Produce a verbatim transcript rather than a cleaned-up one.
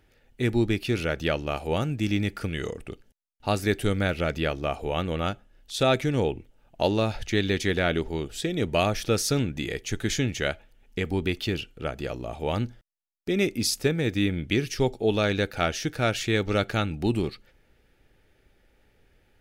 Ebu Bekir radıyallahu an dilini kınıyordu. Hazreti Ömer radıyallahu an ona, "Sakin ol, Allah Celle Celaluhu seni bağışlasın" diye çıkışınca, Ebu Bekir radıyallahu an, "Beni istemediğim birçok olayla karşı karşıya bırakan budur.